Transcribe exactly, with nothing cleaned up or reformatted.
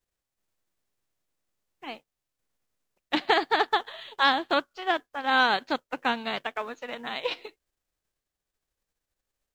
はい。あ、そっちだったら、ちょっと考えたかもしれない。